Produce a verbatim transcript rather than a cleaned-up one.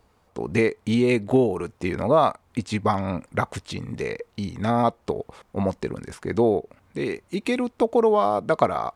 で家ゴールっていうのが一番楽ちんでいいなと思ってるんですけど、で行けるところはだから